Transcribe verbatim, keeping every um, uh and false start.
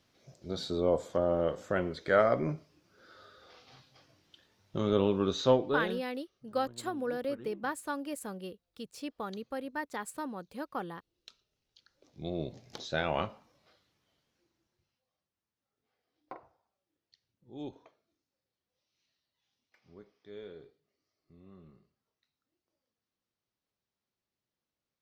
This is off uh, friend's garden. And we've got a little bit of salt there. पानी आनी गच्छ मूलरे देबा संगे संगे किछि पनीपरिबा चाष मध्य कला. Ooh, sour. Ooh. Wicked. Mm.